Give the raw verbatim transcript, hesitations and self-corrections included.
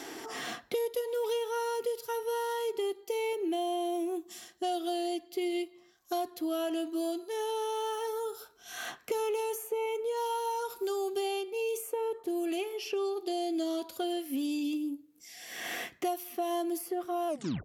Tu te nourriras du travail de tes mains. Aurais-tu à toi le bonheur? Que le Seigneur nous bénisse tous les jours de notre vie. Ta femme sera